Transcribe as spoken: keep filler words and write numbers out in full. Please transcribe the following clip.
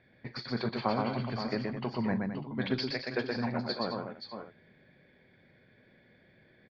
Exakt wird der Fall von gescannten Dokumenten mittels Texterkennung erzeugt.